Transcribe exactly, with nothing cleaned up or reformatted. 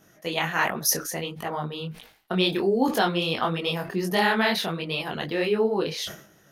ilyen háromszög szerintem, ami, ami egy út, ami, ami néha küzdelmes, ami néha nagyon jó, és